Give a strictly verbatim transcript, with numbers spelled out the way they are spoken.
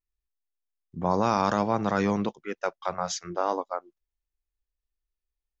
Бала Араван райондук бейтапканасында алган.